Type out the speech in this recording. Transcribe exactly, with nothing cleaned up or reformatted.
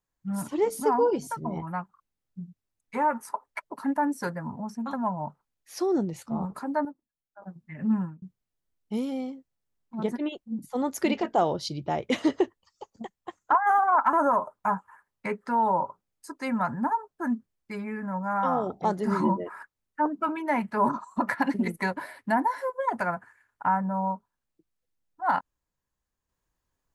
うん、それすまあ、温ごいで泉すね。卵なんか、うんいや、そう、結構簡単ですよ、でも、温泉あ、卵。そうなんですうん、か？簡単な、なんで、うん。ええ、まあ、ぜ逆に、うんその作り方を知りたい。ああ、あの、あ、えっと、ちょっと今、何分っていうのが、ああ、えっと、全然全然。ちゃんと見ないとわかんないうん。んですけど、ななふんぐらいだったかな。あの、まあ、